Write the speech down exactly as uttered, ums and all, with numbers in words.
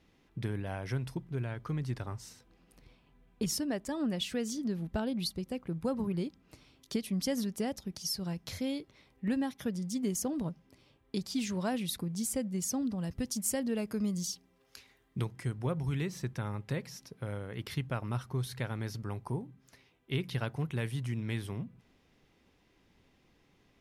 de la jeune troupe de la Comédie de Reims. Et ce matin, on a choisi de vous parler du spectacle Bois brûlé, qui est une pièce de théâtre qui sera créée le mercredi dix décembre et qui jouera jusqu'au dix-sept décembre dans la petite salle de la Comédie. Donc Bois brûlé, c'est un texte euh, écrit par Marcos Caramés Blanco et qui raconte la vie d'une maison.